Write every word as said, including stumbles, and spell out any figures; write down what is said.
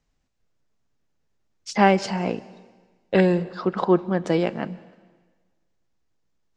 ใช่ใช่เออคุ้นๆเหมือนจะอย่างนั้น